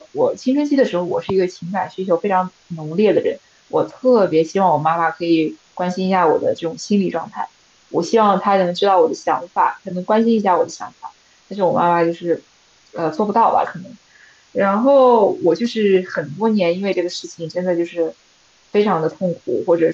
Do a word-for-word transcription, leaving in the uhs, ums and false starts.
我青春期的时候，我是一个情感需求非常浓烈的人，我特别希望我妈妈可以关心一下我的这种心理状态，我希望她能知道我的想法，她能关心一下我的想法，但是我妈妈就是呃做不到吧，可能。然后我就是很多年因为这个事情真的就是非常的痛苦，或者